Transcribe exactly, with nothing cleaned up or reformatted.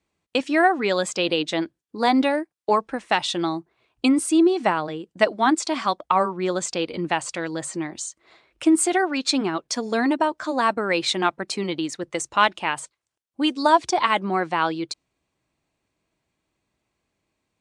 If you're a real estate agent, lender, or professional in Simi Valley that wants to help our real estate investor listeners, consider reaching out to learn about collaboration opportunities with this podcast. We'd love to add more value to